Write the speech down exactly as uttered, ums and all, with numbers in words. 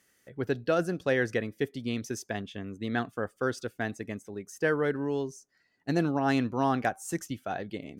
With a dozen players getting fifty game suspensions, the amount for a first offense against the league's steroid rules, and then Ryan Braun got sixty-five games.